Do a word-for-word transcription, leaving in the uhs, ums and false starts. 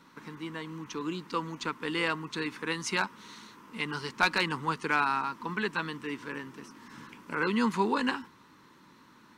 En Argentina hay mucho grito, mucha pelea, mucha diferencia, eh, nos destaca y nos muestra completamente diferentes. La reunión fue buena,